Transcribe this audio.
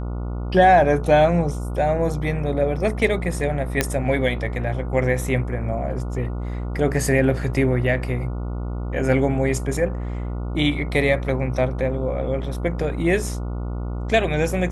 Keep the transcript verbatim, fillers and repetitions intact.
Claro, estábamos, estábamos viendo. La verdad quiero que sea una fiesta muy bonita, que la recuerde siempre, ¿no? Este, creo que sería el objetivo ya que es algo muy especial. Y quería preguntarte algo, algo al respecto. Y es, claro, me das una